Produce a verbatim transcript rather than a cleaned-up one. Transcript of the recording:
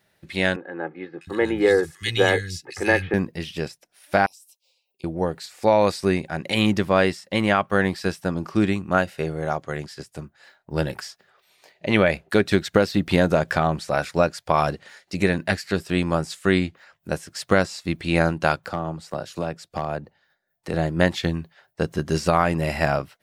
V P N, and I've used it for many years. For many that years. The connection is just fast. It works flawlessly on any device, any operating system, including my favorite operating system, Linux. Anyway, go to expressvpn.com slash LexPod to get an extra three months free. That's expressvpn.com slash LexPod. Did I mention that the design they have